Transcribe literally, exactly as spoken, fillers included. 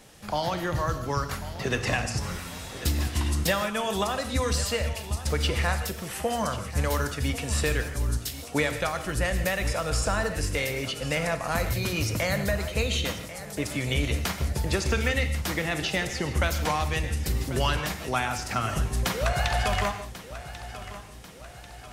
all your hard work to the test. Now, I know a lot of you are sick, but you have to perform in order to be considered. We have doctors and medics on the side of the stage, and they have I Vs and medication if you need it. In just a minute, you're going to have a chance to impress Robin one last time. What's up, Rob?